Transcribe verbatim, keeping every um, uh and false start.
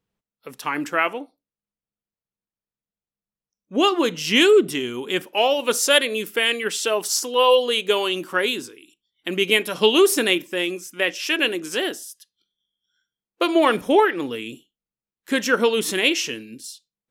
of time travel? What would you do if all of a sudden you found yourself slowly going crazy and began to hallucinate things that shouldn't exist? But more importantly, could your hallucinations